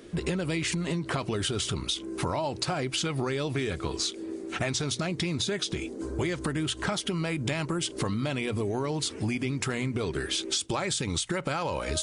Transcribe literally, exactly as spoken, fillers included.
the innovation in coupler systems for all types of rail vehicles. And since nineteen sixty, we have produced custom-made dampers for many of the world's leading train builders, splicing strip alloys